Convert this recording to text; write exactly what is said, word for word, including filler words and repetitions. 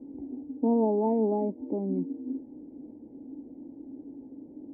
лала лай лайф тони